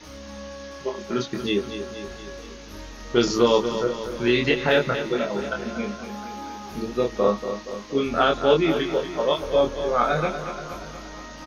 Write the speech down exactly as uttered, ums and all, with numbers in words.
فلوس كتير بالظبط. دي دي حياتنا كلها أو بالظبط. تكون قاعد فاضي، بيبقى فراغ، تقعد مع أهلك